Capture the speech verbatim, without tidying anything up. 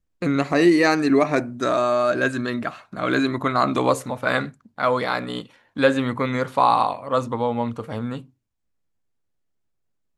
ان حقيقي يعني الواحد آه، لازم ينجح او لازم يكون عنده بصمة، فاهم؟ او يعني لازم يكون يرفع راس بابا ومامته، فاهمني؟